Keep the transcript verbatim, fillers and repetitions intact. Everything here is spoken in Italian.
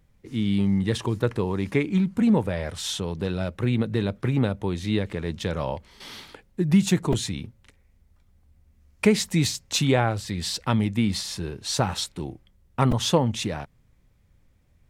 gli ascoltatori che il primo verso della prima, della prima poesia che leggerò dice così: Chestis ciasis amidis sastu, annosoncia.